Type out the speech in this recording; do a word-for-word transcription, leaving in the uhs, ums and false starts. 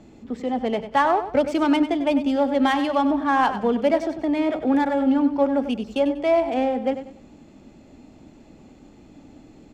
instituciones del Estado. Próximamente, el veintidós de mayo, vamos a volver a sostener una reunión con los dirigentes eh, del